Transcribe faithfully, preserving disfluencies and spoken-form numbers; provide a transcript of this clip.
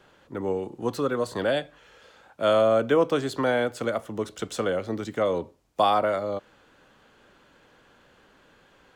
nebo o co tady vlastně jde. Uh, jde o to, že jsme celý Afflebox přepsali, já jsem to říkal pár... Uh,